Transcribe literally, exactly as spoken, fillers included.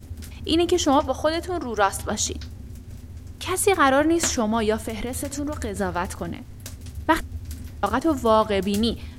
اینه که شما با خودتون رو راست باشید. کسی قرار نیست شما یا فهرستتون رو قضاوت کنه. وقتی صداقت و واقع بینی